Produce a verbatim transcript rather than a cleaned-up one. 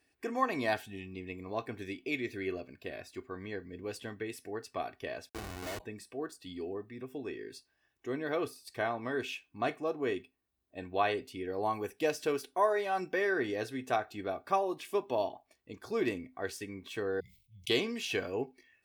Good morning, afternoon, and evening, and welcome to the eighty-three eleven Cast, your premier Midwestern-based sports podcast, bringing all things sports to your beautiful ears. Join your hosts, Kyle Mersch, Mike Ludwig, and Wyatt Teeter, along with guest host Ariane Barry, as we talk to you about college football, including our signature game show,